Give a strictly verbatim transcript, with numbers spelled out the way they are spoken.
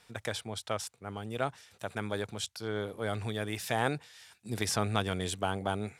érdekes, most azt nem annyira, tehát nem vagyok most ö, olyan hunyadi fan, viszont nagyon is bánkban